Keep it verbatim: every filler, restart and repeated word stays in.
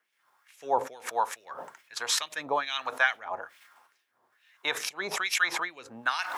four four four four. Is there something going on with that router? If three three three three was not